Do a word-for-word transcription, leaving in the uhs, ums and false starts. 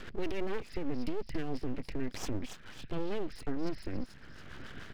We do not see the details of the connections. The links are missing.